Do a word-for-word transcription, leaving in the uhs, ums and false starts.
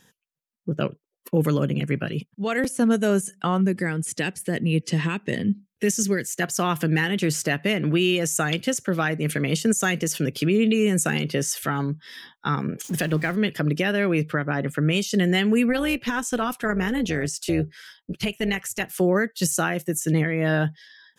without overloading everybody. What are some of those on the ground steps that need to happen? This is where it steps off and managers step in. We as scientists provide the information. Scientists from the community and scientists from um, the federal government come together. We provide information, and then we really pass it off to our managers to take the next step forward, decide if it's an area